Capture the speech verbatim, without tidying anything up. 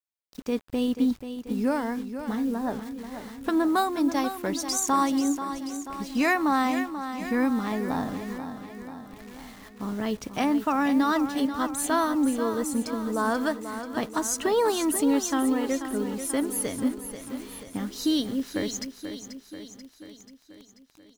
Did baby, you're my love. From the moment I first saw you, 'cause you're my, you're my love. Alright, and for our non-K-pop song, we will listen to Love by Australian singer-songwriter Cody Simpson. Now he first...